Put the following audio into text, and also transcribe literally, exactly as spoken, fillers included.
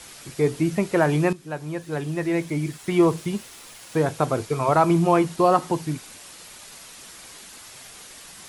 que dicen que la línea, la línea, la línea tiene que ir sí o sí, se desapareció. Ahora mismo hay todas las posibilidades.